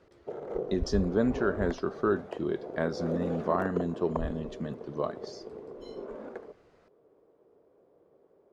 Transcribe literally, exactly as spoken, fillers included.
Its inventor has referred to it as an environmental management device.